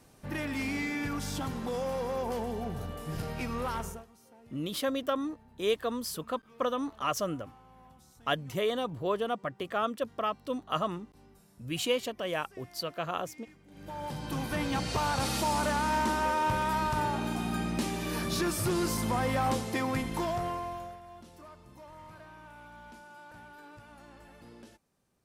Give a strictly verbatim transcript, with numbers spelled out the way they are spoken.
निशमितम् एकं सुखप्रदम् आसन्दम्, अध्ययनभोजनपट्टिकां च प्राप्तुम् अहं विशेषतया उत्सुकः अस्मि।